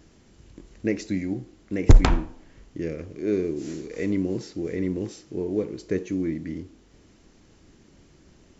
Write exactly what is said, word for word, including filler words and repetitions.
next to you next to you ya uh animals were animals wha~ what statue will it be